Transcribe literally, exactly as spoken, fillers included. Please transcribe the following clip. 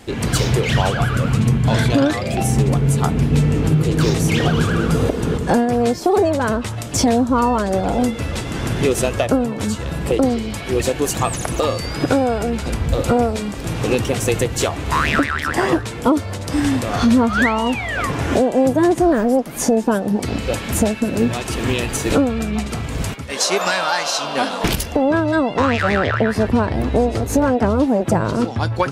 以前就花完了，然后现在要去吃晚餐，可以借我十万。嗯、呃，你说你把钱花完了，因为我现在贷不到钱，嗯、可以，嗯、因为我现在肚子很饿，嗯嗯很饿，嗯，我就听谁在叫。哦，好好，你你这是拿去吃饭？对，吃饭。我要前面吃。嗯。哎、欸，其实蛮有爱心的。那那我那我给你五十块，你吃完赶快回家。我还关。